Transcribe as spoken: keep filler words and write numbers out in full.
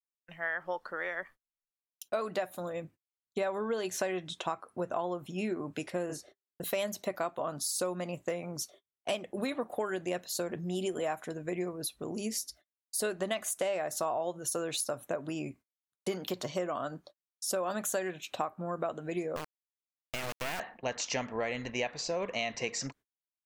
in her whole career. Oh, definitely. Yeah, we're really excited to talk with all of you because the fans pick up on so many things. And we recorded the episode immediately after the video was released. So the next day I saw all this other stuff that we didn't get to hit on. So I'm excited to talk more about the video. And with that, let's jump right into the episode and take some